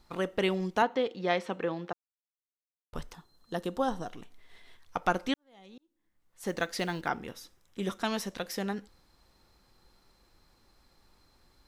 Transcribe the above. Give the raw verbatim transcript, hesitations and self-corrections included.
repreguntate y a esa pregunta respuesta, la que puedas darle. A partir de ahí se traccionan cambios. Y los cambios se traccionan